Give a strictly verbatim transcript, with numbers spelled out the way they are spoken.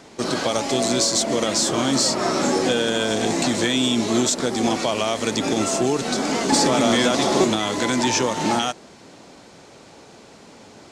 Para todos esses corações é, que vêm em busca de uma palavra de conforto para andar na grande jornada.